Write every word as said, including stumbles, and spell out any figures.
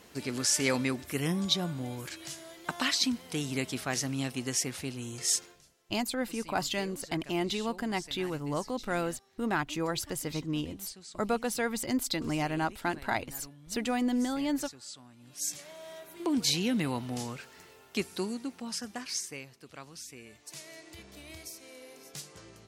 Porque você é o meu grande amor, a parte inteira que faz a minha vida ser feliz. Answer a few questions and Angie will connect you with local pros who match your specific needs. Or book a service instantly at an upfront price. So join the millions of... Bom dia, meu amor. Que tudo possa dar certo para você.